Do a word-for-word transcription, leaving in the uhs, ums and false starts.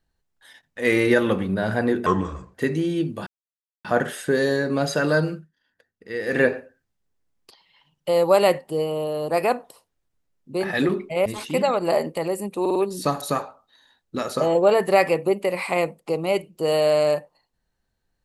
إيه، يلا بينا يلا. هنبتدي بحرف مثلا ر. آه، ولد آه، رجب. بنت حلو رحاب، صح ماشي. كده ولا انت لازم تقول؟ صح صح. لا آه، صح. ولد رجب، بنت رحاب، جماد آه،